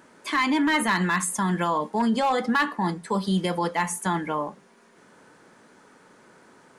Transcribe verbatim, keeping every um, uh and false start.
طعنه مزن مستان را، بنیاد مکن تو حیله و دستان را.